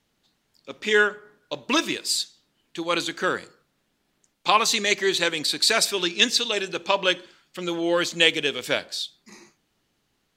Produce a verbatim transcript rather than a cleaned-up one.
appear oblivious to what is occurring. Policymakers having successfully insulated the public from the war's negative effects.